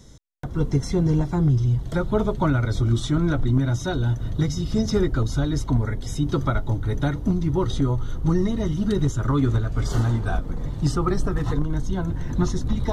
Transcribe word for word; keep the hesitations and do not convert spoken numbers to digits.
Protección de la familia. De acuerdo con la resolución en la primera sala, la exigencia de causales como requisito para concretar un divorcio vulnera el libre desarrollo de la personalidad. Y sobre esta determinación nos explica